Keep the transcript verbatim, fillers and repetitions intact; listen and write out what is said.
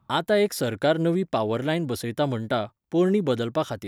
आतां एक सरकार नवी पावर लायन बसयता म्हणटा, पोरणी बदलपा खातीर.